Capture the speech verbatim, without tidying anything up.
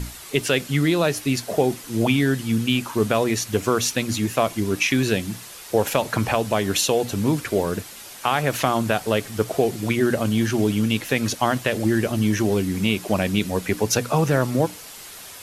it's like you realize these, quote, weird, unique, rebellious, diverse things you thought you were choosing or felt compelled by your soul to move toward. I have found that, like, the, quote, weird, unusual, unique things aren't that weird, unusual, or unique when I meet more people. It's like, oh, there are more